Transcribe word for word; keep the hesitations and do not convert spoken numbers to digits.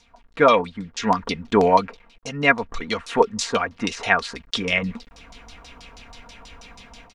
Go, you drunken dog, and never put your foot inside this house again.